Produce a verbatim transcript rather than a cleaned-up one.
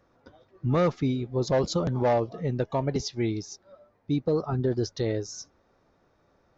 Murphy was also involved in the comedy series "People Under the Stairs".